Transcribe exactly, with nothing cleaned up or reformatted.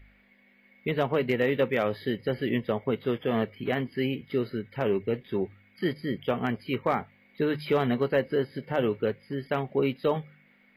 原转会连来遇到表示，这是原转会最重要的提案之一，就是太鲁阁组自治专案计划，就是期望能够在这次太鲁阁咨商会议中